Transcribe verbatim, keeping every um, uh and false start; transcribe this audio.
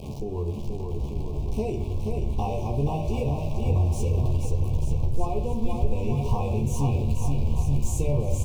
Hey, hey, I have an idea, Mom said. Why don't we play hide and seek? Sarah